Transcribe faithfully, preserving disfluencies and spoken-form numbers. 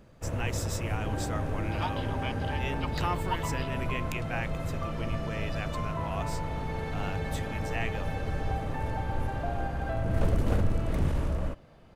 It's nice to see Iowa start one and oh in conference, and then again get back to the winning ways after that loss uh, to Gonzaga.